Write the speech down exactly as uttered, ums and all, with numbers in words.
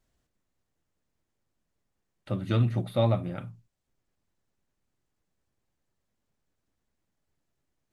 Tabii canım, çok sağlam ya.